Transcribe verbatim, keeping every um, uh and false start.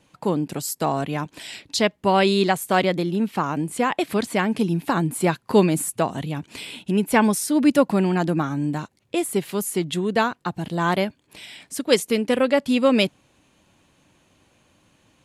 controstoria. C'è poi la storia dell'infanzia e forse anche l'infanzia come storia. Iniziamo subito con una domanda. E se fosse Giuda a parlare? Su questo interrogativo metto